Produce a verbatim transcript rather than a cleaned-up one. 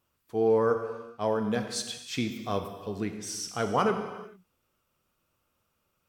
for our next chief of police. I want to